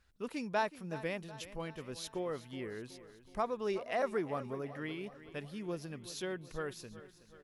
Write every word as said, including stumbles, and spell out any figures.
Looking back from the vantage point of a score of years, probably everyone will agree that he was an absurd person.